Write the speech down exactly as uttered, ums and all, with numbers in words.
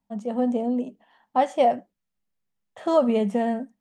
结婚典礼，而且特别真。